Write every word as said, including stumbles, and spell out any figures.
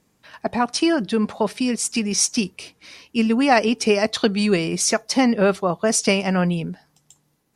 À partir d'un profil stylistique, il lui a été attribué certaines œuvres restées anonymes.